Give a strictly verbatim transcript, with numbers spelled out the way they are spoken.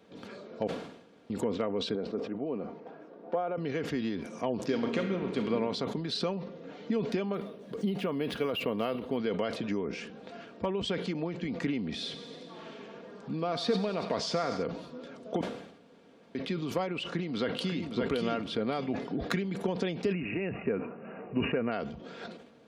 ao encontrar você nesta tribuna para me referir a um tema que é ao mesmo tempo da nossa comissão e um tema intimamente relacionado com o debate de hoje. Falou-se aqui muito em crimes. Na semana passada, cometidos vários crimes aqui no plenário do Senado, o crime contra a inteligência do Senado.